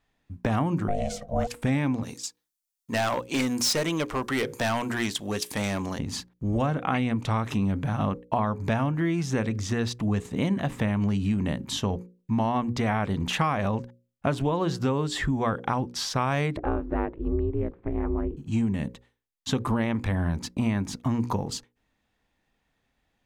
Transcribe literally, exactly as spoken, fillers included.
boundaries with families. Now, in setting appropriate boundaries with families, what I am talking about are boundaries that exist within a family unit, so mom, dad, and child, as well as those who are outside of that immediate family unit, so grandparents, aunts, uncles.